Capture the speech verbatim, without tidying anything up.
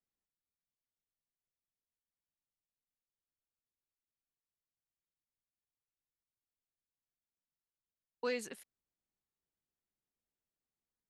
Pues